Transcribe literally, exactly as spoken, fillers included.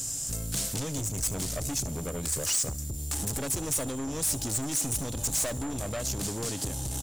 Многие из них смогут отлично облагородить ваш сад. Декоративно-садовые мостики изумительно смотрятся в саду, на даче, в дворике.